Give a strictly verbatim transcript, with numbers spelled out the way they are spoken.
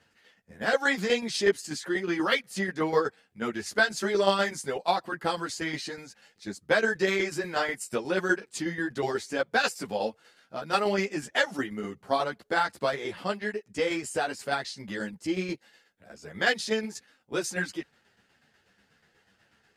And everything ships discreetly right to your door. No dispensary lines, no awkward conversations, just better days and nights delivered to your doorstep. Best of all, uh, not only is every Mood product backed by a one hundred day satisfaction guarantee, as I mentioned, listeners get